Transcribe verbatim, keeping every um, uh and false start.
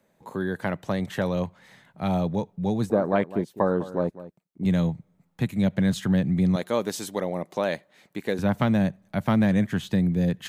career kind of playing cello. Uh, what what was that like as far as like, you know, picking up an instrument and being like, oh, this is what I want to play? Because I find that I find that interesting that